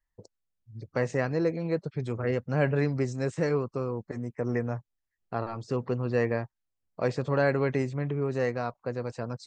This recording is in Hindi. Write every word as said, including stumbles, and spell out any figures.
जब पैसे आने लगेंगे तो फिर जो भाई अपना ड्रीम बिजनेस है वो तो ओपन ही कर लेना, आराम से ओपन हो जाएगा। और इससे थोड़ा एडवर्टीजमेंट भी हो जाएगा आपका, जब अचानक